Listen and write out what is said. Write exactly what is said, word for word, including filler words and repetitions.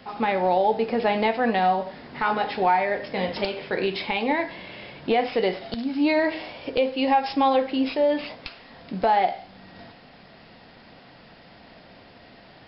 my roll because I never know how much wire it's going to take for each hanger. Yes, it is easier if you have smaller pieces, but